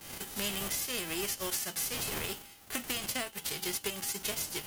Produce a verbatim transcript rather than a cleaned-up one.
meaning series or subsidiary, could be interpreted as being suggestive